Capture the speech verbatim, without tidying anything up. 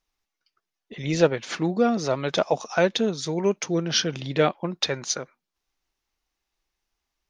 Elisabeth Pfluger sammelte auch alte solothurnische Lieder und Tänze.